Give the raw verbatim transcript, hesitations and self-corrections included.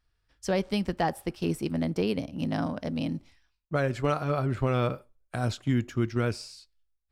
So I think that that's the case even in dating, you know, I mean. Right. I just want to, I just want to ask you to address